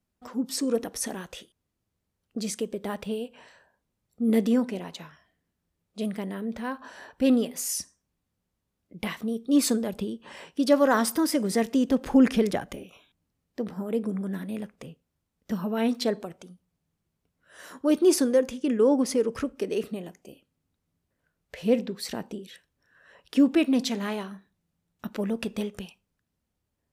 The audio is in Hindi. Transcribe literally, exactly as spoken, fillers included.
खूबसूरत अप्सरा थी जिसके पिता थे नदियों के राजा, जिनका नाम था पेनियस। डैफ्नी इतनी सुंदर थी कि जब वो रास्तों से गुजरती तो फूल खिल जाते, तो भंवरे गुनगुनाने लगते, तो हवाएं चल पड़ती। वो इतनी सुंदर थी कि लोग उसे रुक रुक के देखने लगते। फिर दूसरा तीर क्यूपिड ने चलाया अपोलो के दिल पे।